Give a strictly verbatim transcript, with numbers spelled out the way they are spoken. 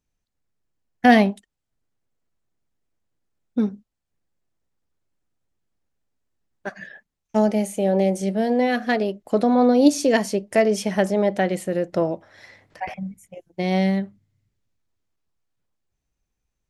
はい。うん。あ、そうですよね。自分のやはり子供の意思がしっかりし始めたりすると大変ですよね。